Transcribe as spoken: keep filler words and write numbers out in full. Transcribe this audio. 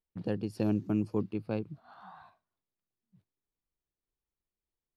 That is seven point four five.